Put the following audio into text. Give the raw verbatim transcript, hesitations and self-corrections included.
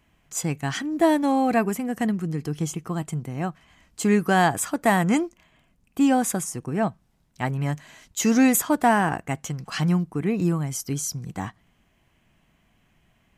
제가 한 단어라고 생각하는 분들도 계실 것 같은데요. 줄과 서다는 띄어서 쓰고요. 아니면 줄을 서다 같은 관용구를 이용할 수도 있습니다.